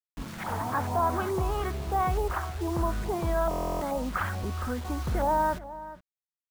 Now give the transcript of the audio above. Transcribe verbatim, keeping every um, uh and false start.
I thought we needed space, you moved to your place, we pushed each other.